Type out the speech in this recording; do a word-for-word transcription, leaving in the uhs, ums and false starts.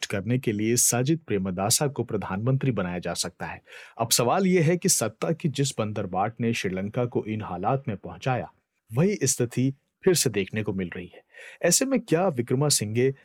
करने के लिए साजिद प्रेमदासा को प्रधानमंत्री बनाया जा सकता है। अब सवाल यह है कि सत्ता की जिस बंदरबाट ने श्रीलंका को इन हालात में पहुंचाया, वही स्थिति फिर से देखने को मिल रही है। ऐसे में क्या विक्रमासिंघे